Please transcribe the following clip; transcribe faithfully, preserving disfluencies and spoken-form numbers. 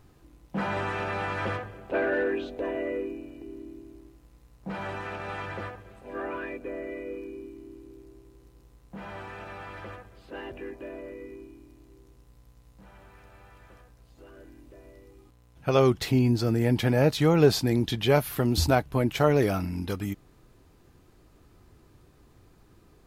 Thursday, Friday, Saturday, Sunday. Hello, teens on the internet. You're listening to Jeff from Snack Point Charlie on W.